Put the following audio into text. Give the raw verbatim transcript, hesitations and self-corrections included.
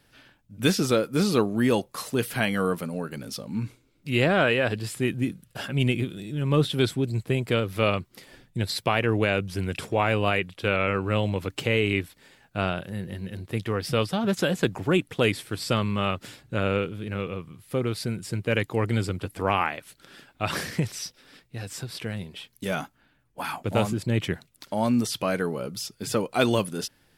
This is a this is a real cliffhanger of an organism. Yeah, yeah. Just the, the I mean, it, you know, most of us wouldn't think of uh, you know spider webs in the twilight uh, realm of a cave. Uh, and, and, and think to ourselves, oh, that's a, that's a great place for some, uh, uh, you know, a photosynthetic organism to thrive. Uh, it's, yeah, it's so strange. Yeah. Wow. But well, that's its nature. On the spider webs. So I love this.